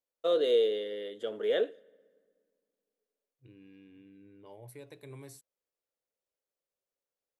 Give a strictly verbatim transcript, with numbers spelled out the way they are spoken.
de Jombriel? Mm, no, fíjate que no me...